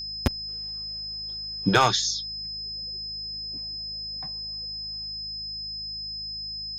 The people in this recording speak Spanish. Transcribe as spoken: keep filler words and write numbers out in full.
dos